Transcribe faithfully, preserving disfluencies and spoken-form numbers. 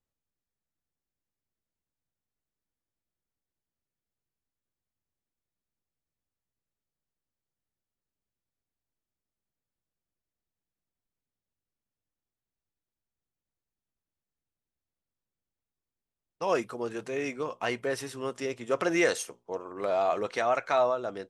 No, y como yo te digo, hay veces uno tiene que, yo aprendí eso por la- lo que abarcaba la, men-